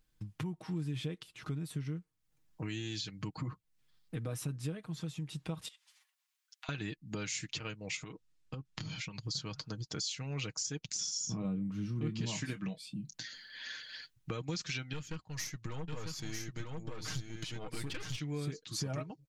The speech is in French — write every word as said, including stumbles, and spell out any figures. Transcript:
beaucoup aux échecs. Tu connais ce jeu ? Oui, j'aime beaucoup. Et bah, ça te dirait qu'on se fasse une petite partie ? Allez, bah, je suis carrément chaud. Hop, je viens de recevoir ton invitation, j'accepte. Voilà, donc je joue les okay, noirs. Ok, je suis les blancs. Aussi. Bah, moi, ce que j'aime bien faire quand je suis blanc, bah, c'est blanc, bah, c'est E quatre, tu vois, tout simplement.